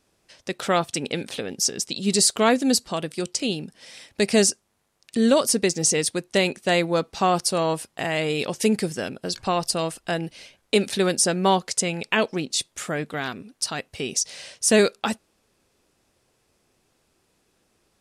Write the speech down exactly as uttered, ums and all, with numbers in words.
the crafting influencers, that you describe them as part of your team, because lots of businesses would think they were part of a, or think of them as part of an influencer marketing outreach program type piece. So I